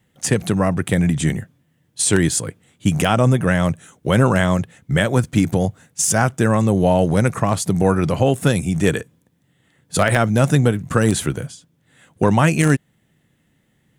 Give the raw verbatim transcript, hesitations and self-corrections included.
tip to Robert Kennedy Junior Seriously. He got on the ground, went around, met with people, sat there on the wall, went across the border, the whole thing. He did it. So I have nothing but praise for this. Where my irritation